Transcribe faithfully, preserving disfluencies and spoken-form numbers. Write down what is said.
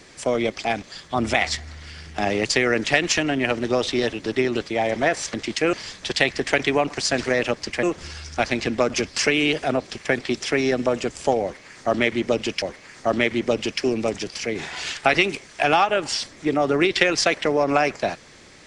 before you plan on V A T. Uh, it's your intention, and you have negotiated the deal with the I M F twenty-two to take the twenty-one percent rate up to twenty-two, I think in budget three, and up to twenty-three in budget four, or maybe budget four, or maybe budget two and budget three. I think a lot of, you know, the retail sector won't like that.